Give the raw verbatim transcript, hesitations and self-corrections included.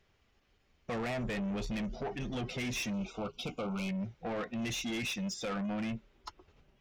Barrambin was an important location for Kippa Ring, or initiation ceremony.